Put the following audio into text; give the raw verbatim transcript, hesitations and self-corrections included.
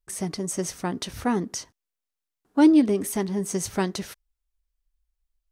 sentences front to front. When you link sentences front to front,